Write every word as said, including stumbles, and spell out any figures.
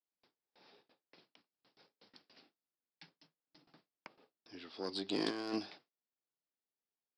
There's your floods again.